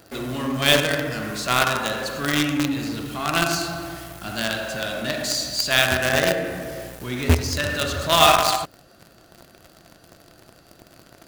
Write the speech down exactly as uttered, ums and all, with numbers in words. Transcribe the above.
The warm weather, I'm excited that spring is upon us, uh, that uh, next Saturday we get to set those clocks